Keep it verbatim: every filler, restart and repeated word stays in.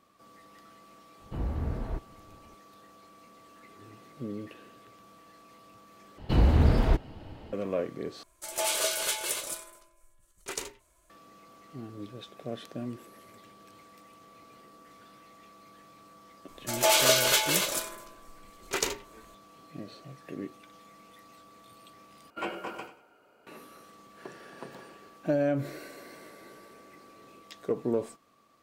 And kind of like this, and just touch them. Jump like this. Yes, have to be. Um, couple of